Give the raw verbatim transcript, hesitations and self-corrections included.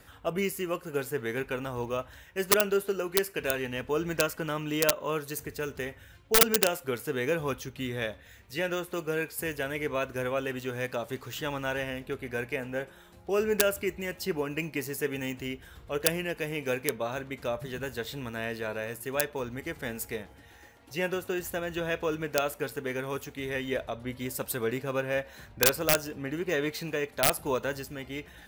अभी इसी वक्त घर से बेघर करना होगा। इस दौरान दोस्तों लोकेश कटारिया ने पौलमी दास का नाम लिया और जिसके चलते पौलमी दास घर से बेघर हो चुकी है। जी हाँ दोस्तों, घर से जाने के बाद घर वाले भी जो है काफ़ी खुशियां मना रहे हैं, क्योंकि घर के अंदर पौलमी दास की इतनी अच्छी बॉन्डिंग किसी से भी नहीं थी और कहीं ना कहीं घर के बाहर भी काफ़ी ज़्यादा जश्न मनाया जा रहा है सिवाय पौलमी के फैंस के। जी हाँ दोस्तों, इस समय जो है पौलमी दास घर से बेघर हो चुकी है, ये अभी की सबसे बड़ी खबर है। दरअसल आज मिडवीक एविक्शन का एक टास्क हुआ था जिसमें कि